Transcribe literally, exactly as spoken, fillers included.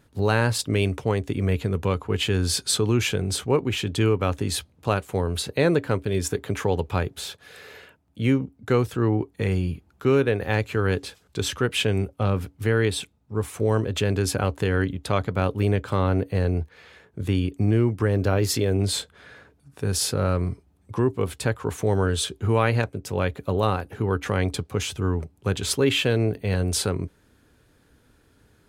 last main point that you make in the book, which is solutions, what we should do about these platforms and the companies that control the pipes. You go through a good and accurate description of various reform agendas out there. You talk about Lina Khan and the new Brandeisians, this um, group of tech reformers who I happen to like a lot, who are trying to push through legislation and some